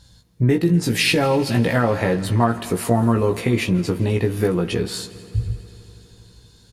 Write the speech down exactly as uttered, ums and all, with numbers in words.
Middens of shells and arrowheads marked the former locations of native villages.